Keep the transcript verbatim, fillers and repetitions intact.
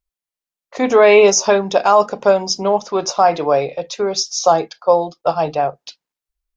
Coudray is home to Al Capone's Northwoods Hideaway, a tourist site called The Hideout.